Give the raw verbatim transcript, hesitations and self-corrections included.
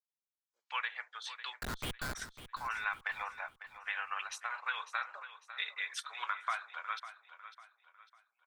Por ejemplo, si tú estás con la pelota, pero no la estás rebotando, eh, es como una falta, ¿no?